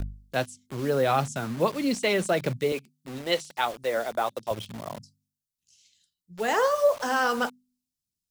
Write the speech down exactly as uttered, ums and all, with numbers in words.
That's really awesome. What would you say is like a big myth out there about the publishing world? Well, um,